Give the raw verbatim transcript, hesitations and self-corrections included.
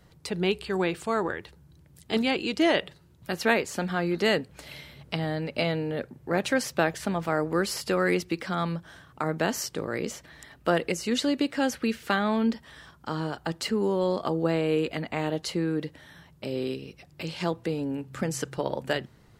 to make your way forward. And yet you did. That's right. Somehow you did. And in retrospect, some of our worst stories become our best stories. But it's usually because we found uh, a tool, a way, an attitude, a, a helping principle that